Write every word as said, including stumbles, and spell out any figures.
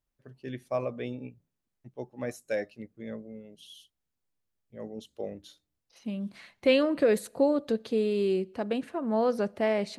porque ele fala bem um pouco mais técnico em alguns, em alguns pontos. Sim. Tem um que eu escuto que tá bem famoso até,